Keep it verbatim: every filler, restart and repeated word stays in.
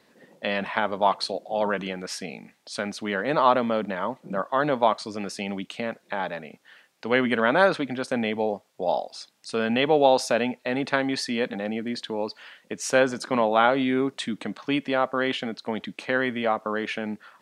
and have a voxel already in the scene. Since we are in auto mode now, and there are no voxels in the scene, we can't add any. The way we get around that is we can just enable walls. So the enable walls setting, anytime you see it in any of these tools, it says it's going to allow you to complete the operation, it's going to carry the operation